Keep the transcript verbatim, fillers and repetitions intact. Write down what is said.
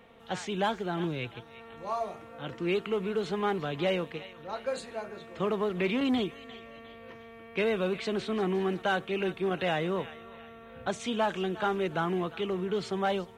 अस्सी लाख दाणो है के और तू एकलो बीड़ो समान भाग्यायो के थोड़ो बहुत डरियो ही नहीं के भविष्य सुन हनुमंता अकेलो क्यों अटे आयो अस्सी लाख लंका में दाणो अकेलो बीड़ो समायो